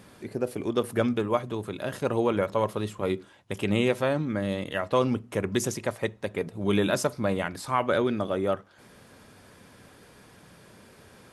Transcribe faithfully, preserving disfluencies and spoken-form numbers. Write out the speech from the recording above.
كده في الأوضة في جنب لوحده، وفي الآخر هو اللي يعتبر فاضي شوية. لكن هي فاهم آه، يعتبر متكربسة سيكة في حتة كده، وللأسف ما يعني صعب قوي إن أغيرها.